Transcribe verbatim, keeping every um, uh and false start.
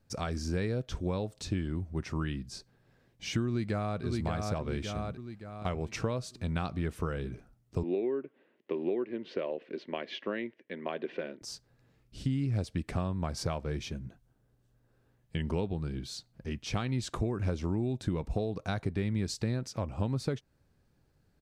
It's Isaiah twelve two, which reads, "Surely God is my salvation. I will trust and not be afraid. The Lord, the Lord himself is my strength and my defense. He has become my salvation." In global news, a Chinese court has ruled to uphold academia's stance on homosexuality.